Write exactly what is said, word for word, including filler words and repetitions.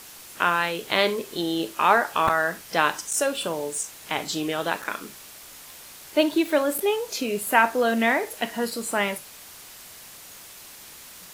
I N E R R dot socials at gmail dot com. Thank you for listening to Sapelo Nerds, a Coastal Science